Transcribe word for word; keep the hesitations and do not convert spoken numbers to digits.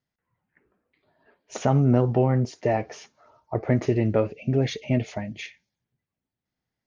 Some Milbourne decks are printed in both English and French.